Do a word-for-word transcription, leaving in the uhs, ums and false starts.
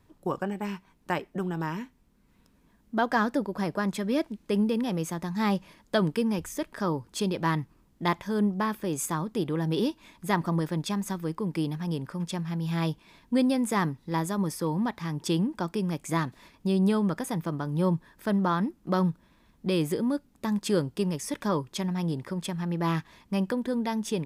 của Canada tại Đông Nam Á. Báo cáo từ Cục Hải quan cho biết, tính đến ngày mười sáu tháng hai, tổng kim ngạch xuất khẩu trên địa bàn đạt hơn ba phẩy sáu tỷ đô la Mỹ, giảm khoảng mười phần trăm so với cùng kỳ năm hai nghìn không trăm hai mươi hai. Nguyên nhân giảm là do một số mặt hàng chính có kim ngạch giảm như nhôm và các sản phẩm bằng nhôm, phân bón, bông. Để giữ mức tăng trưởng kim ngạch xuất khẩu cho năm hai nghìn không trăm hai mươi ba, ngành công thương đang triển